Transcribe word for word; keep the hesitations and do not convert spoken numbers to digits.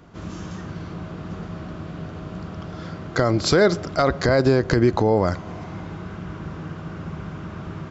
концерт аркадия кобякова